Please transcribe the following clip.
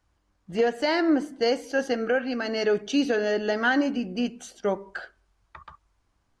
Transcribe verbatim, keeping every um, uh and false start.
Zio Sam stesso sembrò rimanere ucciso dalle mani di Deathstroke.